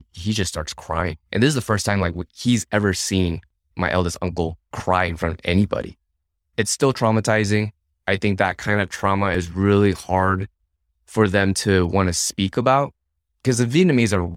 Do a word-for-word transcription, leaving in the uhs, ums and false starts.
he just starts crying. And this is the first time like he's ever seen my eldest uncle cry in front of anybody. It's still traumatizing. I think that kind of trauma is really hard for them to want to speak about, because the Vietnamese are